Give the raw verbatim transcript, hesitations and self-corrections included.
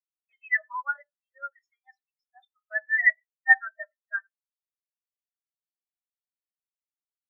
El videojuego ha recibido reseñas mixtas por parte de la crítica norteamericana.